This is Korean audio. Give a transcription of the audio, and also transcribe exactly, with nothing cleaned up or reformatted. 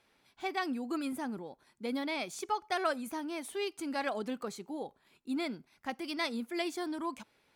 해당 요금 인상으로 내년에 십억 달러 이상의 수익 증가를 얻을 것이고 이는 가뜩이나 인플레이션으로 겨...